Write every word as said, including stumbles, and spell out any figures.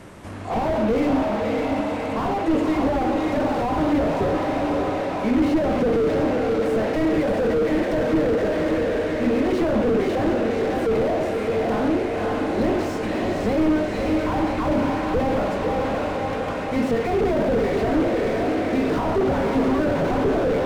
Our main, our district was commonly observed. Initial observation, secondary observation, tertiary observation. In initial observation, face, tongue, lips, nail, and eye, they are observed. In secondary observation, the dhatu is included.